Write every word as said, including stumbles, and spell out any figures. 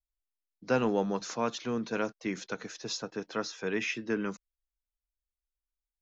Dan huwa mod faċli u interattiv ta' kif tista' titrasferixxi din l-informazzjoni.